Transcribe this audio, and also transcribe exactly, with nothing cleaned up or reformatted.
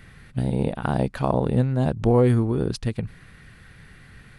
May I call in that boy who was taken?